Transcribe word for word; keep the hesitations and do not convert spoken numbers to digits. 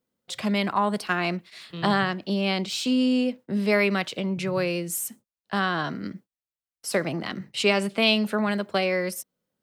come in all the time. Mm. Um, and she very much enjoys um, serving them. She has a thing for one of the players.